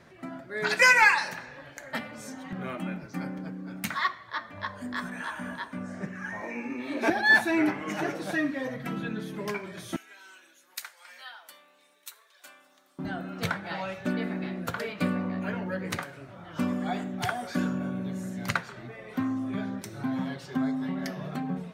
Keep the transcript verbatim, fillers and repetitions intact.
Bruce. I did it! No, man. Is that the same? Is that the same guy that comes in the store with the suit on? No. No, different guy. Like, different guy. Very different guy. I don't recognize him. No. I, I actually met a different guy this week. Yeah. I actually like that guy a lot.